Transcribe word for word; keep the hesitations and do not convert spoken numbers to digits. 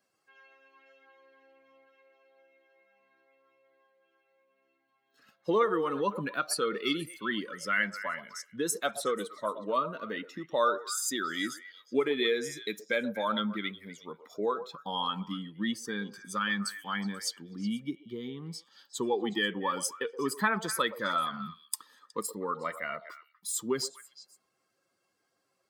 Hello, everyone, and welcome to episode eighty-three of Zion's Finest. This episode is part one of a two-part series. What it is, it's Ben Varnum giving his report on the recent Zion's Finest League games. So what we did was, it, it was kind of just like, um, what's the word, like a Swiss